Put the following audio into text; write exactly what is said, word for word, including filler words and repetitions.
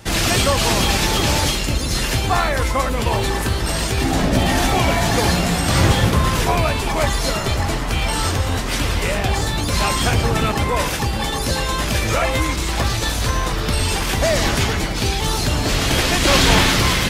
Fire Carnival! Bullet Storm! Bullet Twister! Yes, now tackle it up close. Right. Hair Trigger! Pickleball!